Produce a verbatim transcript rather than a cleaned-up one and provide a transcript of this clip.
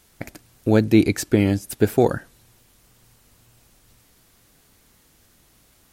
what they experienced before.